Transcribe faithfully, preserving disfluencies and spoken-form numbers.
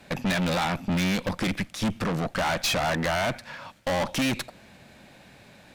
nem látni a kép kiprovokáltságát a két